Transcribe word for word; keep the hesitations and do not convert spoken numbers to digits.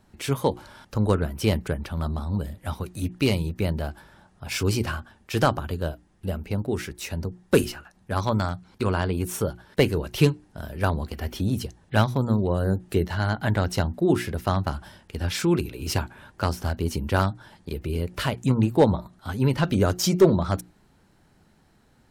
之后通过软件转成了盲文，然后一遍一遍的啊熟悉它，直到把这个两篇故事全都背下来。然后呢，又来了一次背给我听，呃，让我给他提意见。然后呢，我给他按照讲故事的方法给他梳理了一下，告诉他别紧张，也别太用力过猛啊，因为他比较激动嘛哈。